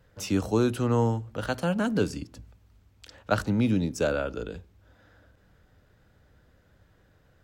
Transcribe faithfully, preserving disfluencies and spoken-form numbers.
تی خودتون رو به خطر نندازید وقتی میدونید ضرر داره.